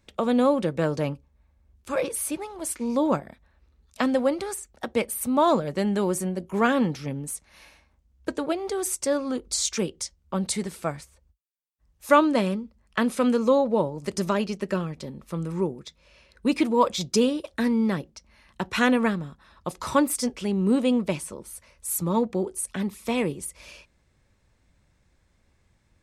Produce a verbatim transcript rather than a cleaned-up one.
of an older building, for its ceiling was lower and the windows a bit smaller than those in the grand rooms, but the windows still looked straight onto the firth. From then, and from the low wall that divided the garden from the road, we could watch day and night a panorama of constantly moving vessels, small boats and ferries,